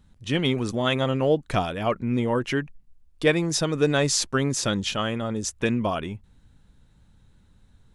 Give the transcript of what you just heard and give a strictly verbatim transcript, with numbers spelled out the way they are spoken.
Jimmy was lying on an old cot out in the orchard, getting some of the nice spring sunshine on his thin body.